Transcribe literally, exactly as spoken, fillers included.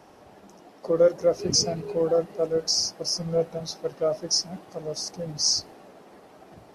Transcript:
Coder graphics and coder palettes are similar terms for graphics and color schemes.